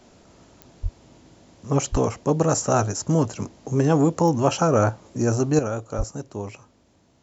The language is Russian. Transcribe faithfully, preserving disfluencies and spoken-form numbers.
ну что ж побросали смотрим у меня выпало два шара я забираю красный тоже